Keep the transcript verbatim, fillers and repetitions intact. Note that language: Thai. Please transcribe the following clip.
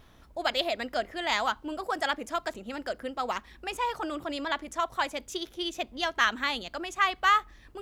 อุบัติเหตุมันเกิดขึ้นแล้วอ่ะมึงก็ควรจะรับผิดชอบกับสิ่งที่มันเกิดขึ้นปะวะไม่ใช่คนนู้นคนนี้มารับผิดชอบคอยเช็ดขี้ขี้เช็ดเยี่ยวตามให้อย่างเงี้ยก็ไม่ใช่ปะ